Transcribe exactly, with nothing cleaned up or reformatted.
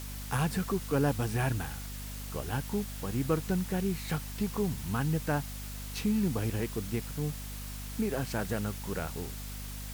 आजको कला बजारमा कलाको परिवर्तनकारी शक्तिको मान्यता क्षीण भइरहेको देख्नु निराशाजनक कुरा हो।